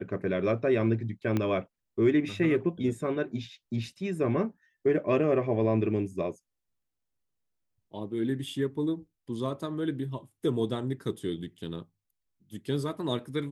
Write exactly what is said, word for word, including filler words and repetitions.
kafelerde. Hatta yandaki dükkanda var. Öyle bir şey Hı-hı. yapıp insanlar iç, içtiği zaman böyle ara ara havalandırmamız lazım. Abi öyle bir şey yapalım. Bu zaten böyle bir hafif de modernlik katıyor dükkana. Dükkan zaten arka tarafı